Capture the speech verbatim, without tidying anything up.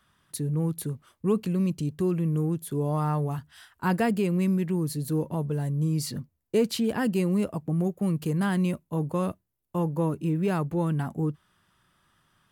n'otu ruo kilomita itoolu na otu awa. Agaghị enwe mmiri ozuzo ọbụla n'izu. Echi a ga-enwe okpomọkụ nke naanị ogo ogo iri abụọ na otu.